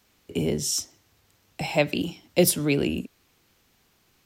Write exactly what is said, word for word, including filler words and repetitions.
is heavy. It's really,